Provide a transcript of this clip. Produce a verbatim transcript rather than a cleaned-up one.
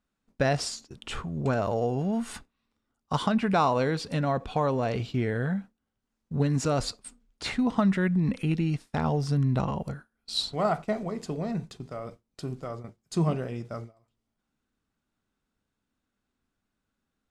best twelve. one hundred dollars in our parlay here wins us two hundred eighty thousand dollars. Wow, I can't wait to win two thousand, two hundred eighty thousand dollars.